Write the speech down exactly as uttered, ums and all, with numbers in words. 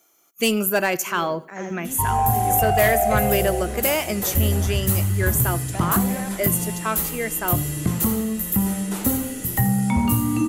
things that I tell myself. So there's one way to look at it, and changing your self-talk is to talk to yourself